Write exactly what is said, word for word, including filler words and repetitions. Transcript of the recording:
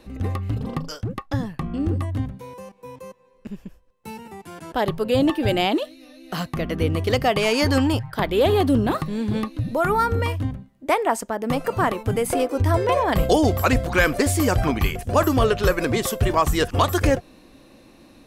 පරිප්පු ගේන්න කිව්වේ නෑනේ. අක්කට දෙන්න කියලා කඩේ අයියා දුන්නේ. කඩේ අයියා දුන්නා? හ්ම්. බොරු අම්මේ. දැන් රසපදම එක්ක පරිප්පු දෙසීයකුත් හම් වෙනවනේ. ඔව් පරිප්පු ග්‍රෑම් දෙසීයක් නොමිලේ. වඩු මල්ලට ලැබෙන මේ සුපිරි වාසිය මතක